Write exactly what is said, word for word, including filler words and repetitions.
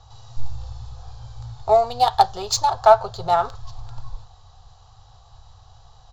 У меня отлично, как у тебя?